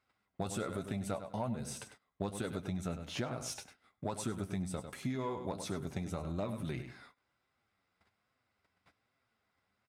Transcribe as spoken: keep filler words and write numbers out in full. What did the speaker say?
whatsoever things are honest, whatsoever things are just, whatsoever things are pure, whatsoever things are lovely,